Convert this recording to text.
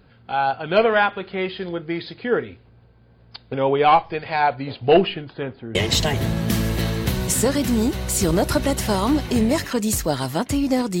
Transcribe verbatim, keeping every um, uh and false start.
Uh, another application would be security. You know, we often have these motion sensors. Einstein. six heures trente sur notre plateforme et mercredi soir à vingt et une heures dix.